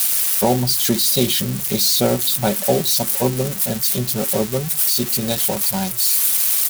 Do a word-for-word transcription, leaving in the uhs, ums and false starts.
Roma Street Station is served by all suburban and interurban City network lines.